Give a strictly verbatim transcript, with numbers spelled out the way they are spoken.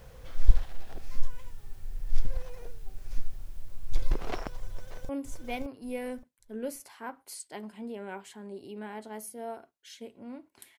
Und wenn ihr Lust habt, dann könnt ihr mir auch schon die E-Mail-Adresse schicken.